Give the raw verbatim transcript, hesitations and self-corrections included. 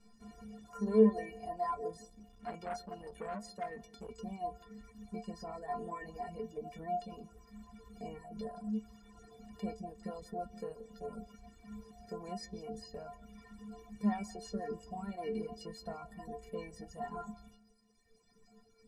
clearly, and that was, I guess, when the drugs started to kick in, because all that morning I had been drinking and uh, taking the pills with the, the, the whiskey and stuff. Past a certain point, it, it just all kind of phases out.